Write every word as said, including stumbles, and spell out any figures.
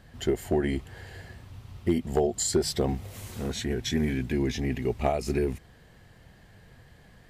to a forty-eight volt system. Uh, so what you need to do is you need to go positive